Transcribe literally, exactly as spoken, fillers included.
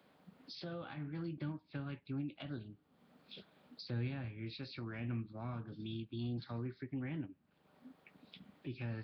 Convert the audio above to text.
So I really don't feel like doing editing. So yeah, here's just a random vlog of me being totally freaking random. Because